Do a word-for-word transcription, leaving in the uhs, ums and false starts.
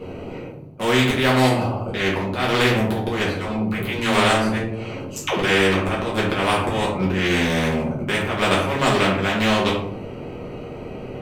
Hoy queríamos eh, contarles un poco y hacer un pequeño balance sobre los datos del trabajo de, de esta plataforma durante el año dos mil veinte.